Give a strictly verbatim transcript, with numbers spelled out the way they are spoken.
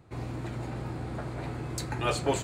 I'm not supposed to